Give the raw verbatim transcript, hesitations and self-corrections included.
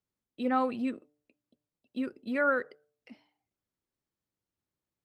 you know, you you you're